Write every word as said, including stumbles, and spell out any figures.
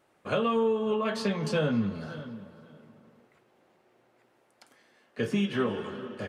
Hello, Lexington. Cathedral.